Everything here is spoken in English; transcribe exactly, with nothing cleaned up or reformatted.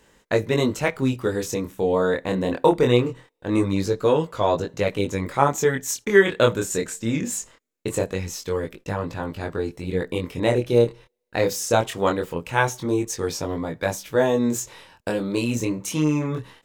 I've been in Tech Week rehearsing for and then opening a new musical called Decades in Concert, Spirit of the sixties. It's at the historic Downtown Cabaret Theater in Connecticut. I have such wonderful castmates who are some of my best friends, an amazing team,